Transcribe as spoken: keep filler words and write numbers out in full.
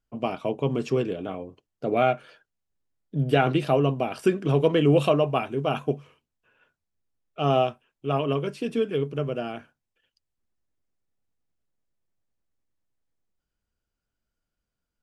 ลำบากเขาก็มาช่วยเหลือเราแต่ว่ายามที่เขาลำบากซึ่งเราก็ไม่รู้ว่าเขาลำบากหรือเปล่าเออเราเราก็เชื่อช่วยเหลือเป็นธรรมดา